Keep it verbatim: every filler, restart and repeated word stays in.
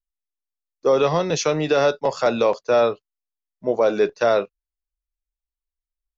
دادهها نشان میدهد ما خلاقتر، مولدتر